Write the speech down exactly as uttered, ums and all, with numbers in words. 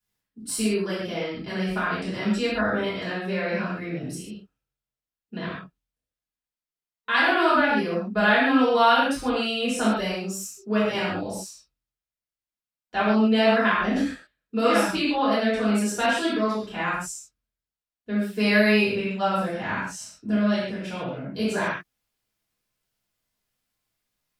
to Lincoln, and they find an empty apartment and a very hungry Mimsy. Now, I don't know about you, but I've known a lot of twenty-somethings with animals. That will never happen. Most yeah. people in their twenties, especially girls with cats, they're very, they love their cats. They're like their children. Exactly.